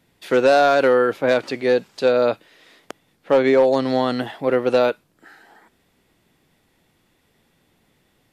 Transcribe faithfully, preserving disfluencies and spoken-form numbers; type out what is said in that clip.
for that, or if I have to get uh, probably all-in-one, whatever that